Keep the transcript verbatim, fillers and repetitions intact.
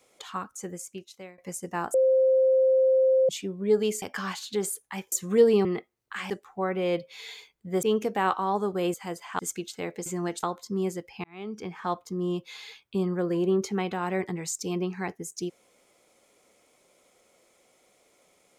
talk to the speech therapist about. She really said, gosh, just, I was really, I supported this. Think about all the ways has helped the speech therapist in which helped me as a parent and helped me in relating to my daughter and understanding her at this deep